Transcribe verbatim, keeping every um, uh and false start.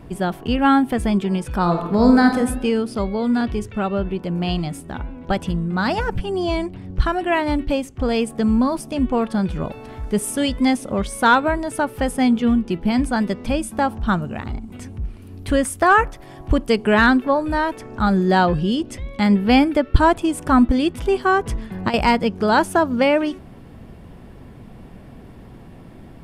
Of Iran, first engine is called walnut stew, so walnut is probably the main star. But in my opinion, pomegranate paste plays the most important role. The sweetness or sourness of fesenjoon depends on the taste of pomegranate. To start, put the ground walnut on low heat, and when the pot is completely hot, I add a glass of very